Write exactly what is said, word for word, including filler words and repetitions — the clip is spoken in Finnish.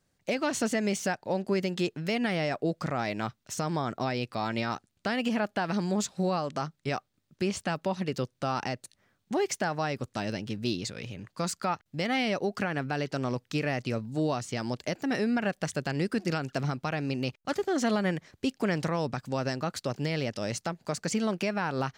Ekassa se, missä on kuitenkin Venäjä ja Ukraina samaan aikaan ja tämä ainakin herättää vähän mus huolta ja pistää pohdituttaa, että voiko tämä vaikuttaa jotenkin viisuihin? Koska Venäjä ja Ukrainan välit on ollut kireet jo vuosia, mutta että me ymmärrettäisiin tätä nykytilannetta vähän paremmin, niin otetaan sellainen pikkuinen throwback vuoteen kaksituhattaneljätoista, koska silloin keväällä